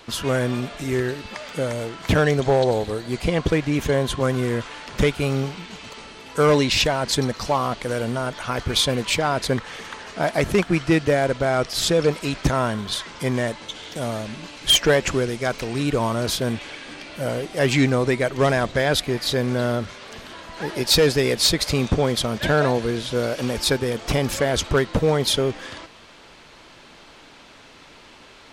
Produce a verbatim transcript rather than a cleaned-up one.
When you're uh, turning the ball over, you can't play defense when you're taking early shots in the clock that are not high percentage shots. And I, I think we did that about seven, eight times in that um, stretch where they got the lead on us. And uh, as you know, they got run out baskets, and uh, it says they had sixteen points on turnovers, uh, and it said they had ten fast break points. So